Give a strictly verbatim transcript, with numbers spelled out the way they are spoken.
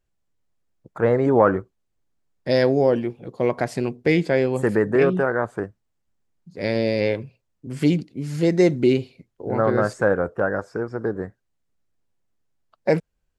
O creme e o óleo. É o óleo. Eu coloco assim no peito, aí eu C B D ou bem. T H C? É, V- VDB, uma Não, coisa não, é assim. sério. É T H C ou C B D?